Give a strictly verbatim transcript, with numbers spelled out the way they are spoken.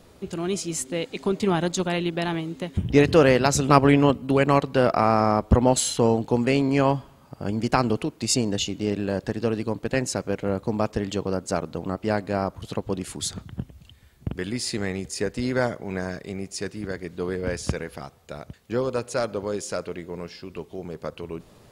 non esiste e continuare a giocare liberamente. Direttore, l'A S L Napoli due Nord ha promosso un convegno invitando tutti i sindaci del territorio di competenza per combattere il gioco d'azzardo, una piaga purtroppo diffusa. Bellissima iniziativa, una iniziativa che doveva essere fatta. Il gioco d'azzardo poi è stato riconosciuto come patologia